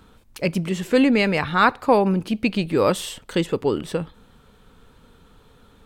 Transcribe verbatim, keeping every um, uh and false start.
At de blev selvfølgelig mere og mere hardcore, men de begik jo også krigsforbrydelser.